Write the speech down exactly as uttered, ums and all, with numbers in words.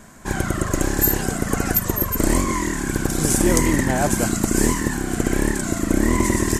Cheiro de merda.